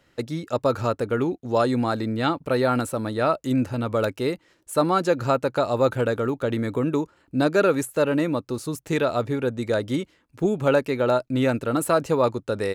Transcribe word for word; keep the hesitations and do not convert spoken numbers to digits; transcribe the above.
ಹೀಗಾಗಿ ಅಪಘಾತಗಳು, ವಾಯುಮಾಲಿನ್ಯ, ಪ್ರಯಾಣ ಸಮಯ, ಇಂಧನ ಬಳಕೆ, ಸಮಾಜಘಾತಕ ಅವಘಡಗಳು ಕಡಿಮೆಗೊಂಡು ನಗರ ವಿಸ್ತರಣೆ ಮತ್ತು ಸುಸ್ಥಿರ ಅಭಿವೃದ್ಧಿಗಾಗಿ ಭೂ ಬಳಕೆಗಳ ನಿಯಂತ್ರಣ ಸಾಧ್ಯವಾಗುತ್ತದೆ.